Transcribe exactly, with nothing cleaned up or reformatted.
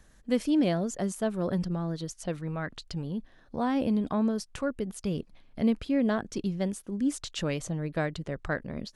The females, as several entomologists have remarked to me, lie in an almost torpid state and appear not to evince the least choice in regard to their partners.